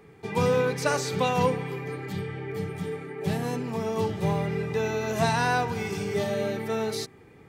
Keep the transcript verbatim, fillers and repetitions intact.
Words I spoke, and we'll wonder how we ever